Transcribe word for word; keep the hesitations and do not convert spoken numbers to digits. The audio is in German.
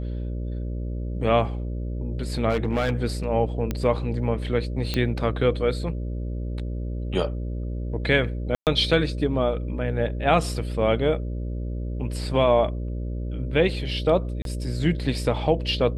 ja, ein bisschen Allgemeinwissen auch und Sachen, die man vielleicht nicht jeden Tag hört, weißt du? Ja. Okay, dann stelle ich dir mal meine erste Frage. Und zwar, welche Stadt ist die südlichste Hauptstadt